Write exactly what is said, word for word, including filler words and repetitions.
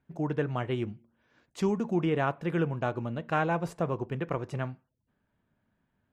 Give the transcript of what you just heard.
കൂടുതൽ മഴയും ചൂട് കൂടിയ രാത്രികളുമുണ്ടാകുമെന്ന് കാലാവസ്ഥാ വകുപ്പിന്റെ പ്രവചനം.